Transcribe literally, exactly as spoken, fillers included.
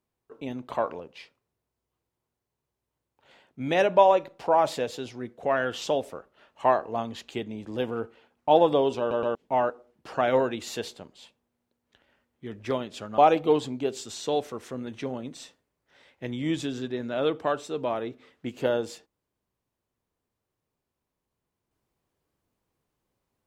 in cartilage. Metabolic processes require sulfur. Heart, lungs, kidneys, liver, all of those are, are priority systems. Your joints are not. The body goes and gets the sulfur from the joints and uses it in the other parts of the body because